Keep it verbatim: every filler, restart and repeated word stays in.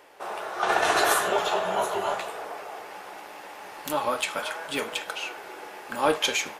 No chodź, chodź. Gdzie uciekasz? No chodź, Czesiu.